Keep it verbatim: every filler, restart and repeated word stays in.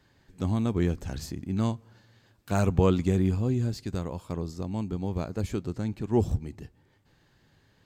ها نباید ترسید. اینا غربالگری هایی هست که در آخر الزمان به ما وعده شد دادن که رخ میده.